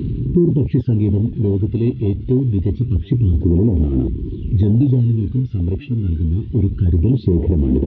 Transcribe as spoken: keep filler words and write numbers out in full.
മണിപ്പൂർ പക്ഷി സങ്കേതം ലോകത്തിലെ ഏറ്റവും മികച്ച പക്ഷി പാർക്കുകളിൽ ഒന്നാണ്. ജന്തുജാലങ്ങൾക്കും സംരക്ഷണം നൽകുന്ന ഒരു കരുതൽ ശേഖരമാണിത്.